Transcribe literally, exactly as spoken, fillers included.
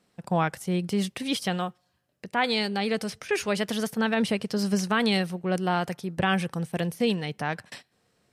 taką akcję i gdzieś rzeczywiście, no pytanie, na ile to jest przyszłość. Ja też zastanawiam się, jakie to jest wyzwanie w ogóle dla takiej branży konferencyjnej, tak?